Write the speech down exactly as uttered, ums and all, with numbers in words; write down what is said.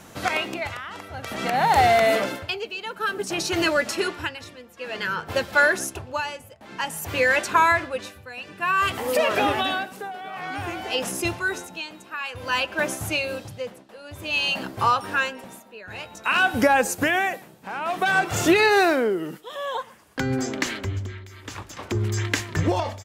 Frank, your ass looks good. In the veto competition, there were two punishments given out. The first was a Spiritard, which Frank got. A super skin tight lycra suit that's oozing all kinds of spirit. I've got spirit. How about you? Whoa!